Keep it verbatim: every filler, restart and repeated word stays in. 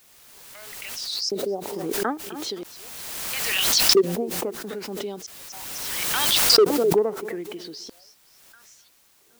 On peut en trouver un et tirer le D quatre cent soixante et un tiret un du code de la sécurité sociale.